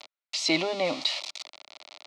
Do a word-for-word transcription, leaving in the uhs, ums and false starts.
Selvudnævnt.